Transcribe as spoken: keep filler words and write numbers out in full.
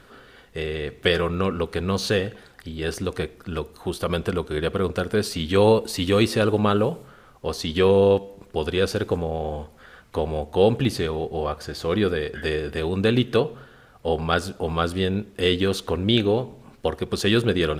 Eh, pero no, lo que no sé, y es lo que lo, justamente lo que quería preguntarte, es si yo, si yo hice algo malo o si yo podría ser como, como cómplice o, o accesorio de, de, de un delito, o más, o más bien ellos conmigo, porque pues ellos me dieron